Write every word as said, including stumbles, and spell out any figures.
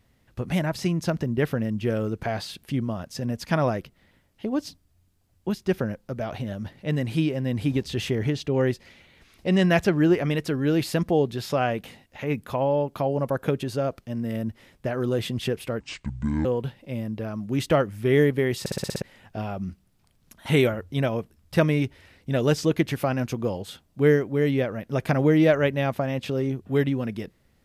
But man, I've seen something different in Joe the past few months, and it's kind of like, hey, what's what's different about him? And then he and then he gets to share his stories. And then that's a really, I mean, it's a really simple, just like, hey, call call one of our coaches up, and then that relationship starts to build, and um, we start very, very, um, hey, our, you know, tell me, you know, let's look at your financial goals. Where where are you at right? Like, kind of where are you at right now financially? Where do you want to get?